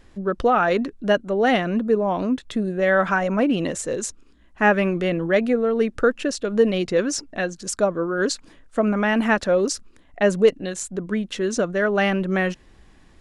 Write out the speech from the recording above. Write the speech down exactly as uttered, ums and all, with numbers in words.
replied that the land belonged to their high mightinesses, having been regularly purchased of the natives, as discoverers, from the Manhattoes, as witness the breaches of their land measure.